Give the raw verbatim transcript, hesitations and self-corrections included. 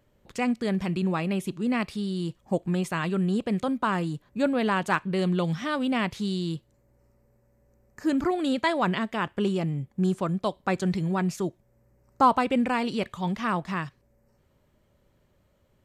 แจ้งเตือนแผ่นดินไหวในสิบวินาทีหกเมษายนนี้เป็นต้นไปย่นเวลาจากเดิมลงห้าวินาทีคืนพรุ่งนี้ไต้หวันอากาศเปลี่ยนมีฝนตกไปจนถึงวันศุกร์ต่อไปเป็นรายละเอียดของข่าวค่ะ